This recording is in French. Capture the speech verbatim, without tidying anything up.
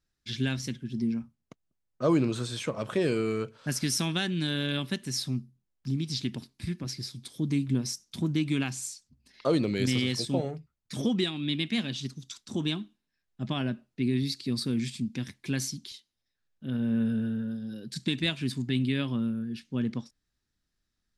Je lave celles que j'ai déjà. Ah oui, non, mais ça c'est sûr. Après, euh, Parce que sans vanne, euh, en fait, elles sont limite, je les porte plus parce qu'elles sont trop dégueulasses, trop dégueulasses. ah oui, non, mais ça, Mais ça se elles sont comprend, hein. trop bien. Mais mes paires, je les trouve toutes trop bien. À part la Pegasus qui en soi est juste une paire classique. Euh, toutes mes paires, je les trouve banger. Euh, je pourrais les porter.